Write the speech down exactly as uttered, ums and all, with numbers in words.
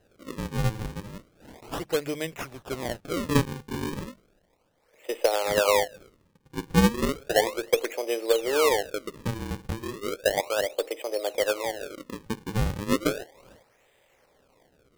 C'est un domaine qui vous connaît un peu. C'est ça, alors c'est la liste de protection des oiseaux, par rapport à la protection des matériels.